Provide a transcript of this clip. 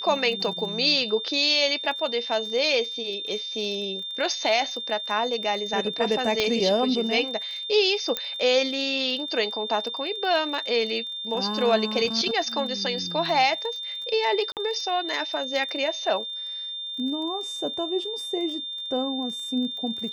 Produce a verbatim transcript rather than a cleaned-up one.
comentou comigo que ele, para poder fazer esse, esse processo, para estar tá legalizado, para fazer tá esse criando, tipo de né? venda, e isso, ele entrou em contato com o IBAMA, ele mostrou ah, ali que ele tinha as condições corretas, e ali começou, né, a fazer a criação. Nossa, talvez não seja tão assim complicado